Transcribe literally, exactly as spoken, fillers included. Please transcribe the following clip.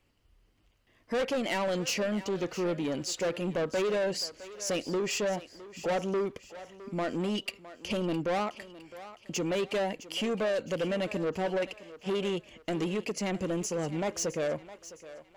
Hurricane Allen churned through the Caribbean, striking Barbados, Saint Lucia, Guadeloupe, Martinique, Cayman Brac, Jamaica, Cuba, the Dominican Republic, Haiti, and the Yucatan Peninsula of Mexico.